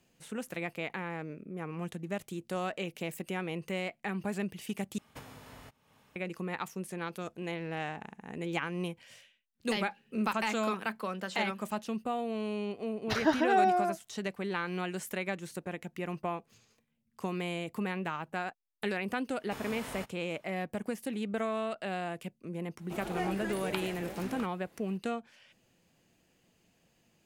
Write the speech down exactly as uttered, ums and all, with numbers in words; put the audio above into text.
sullo strega che eh, mi ha molto divertito e che effettivamente è un po' esemplificativo di come ha funzionato nel, negli anni. Dunque, eh, va, faccio, ecco, raccontacelo. Ecco, faccio un po' un, un, un riepilogo di cosa succede quell'anno allo Strega, giusto per capire un po' come è andata. Allora, intanto la premessa è che eh, per questo libro, eh, che viene pubblicato da Mondadori nell'ottantanove, appunto,